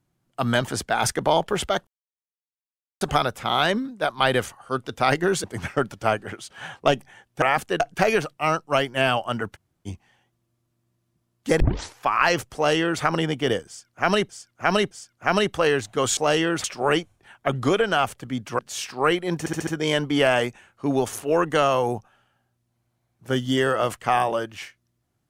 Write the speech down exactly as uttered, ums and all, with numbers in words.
a Memphis basketball perspective. Upon a time that might have hurt the Tigers. I think that hurt the Tigers. Like, drafted Tigers aren't right now under getting five players. How many do you think it is? How many? How many? How many players go Slayers straight are good enough to be straight into to the N B A who will forego the year of college